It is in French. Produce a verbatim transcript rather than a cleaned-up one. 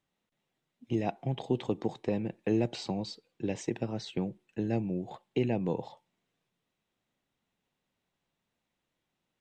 Il a entre autres pour thème l'absence, la séparation, l'amour et la mort.